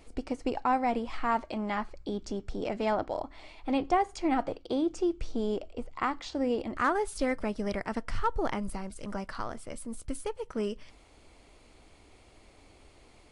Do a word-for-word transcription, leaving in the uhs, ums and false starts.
because we already have enough A T P available. And it does turn out that A T P is actually an allosteric regulator of a couple enzymes in glycolysis, and specifically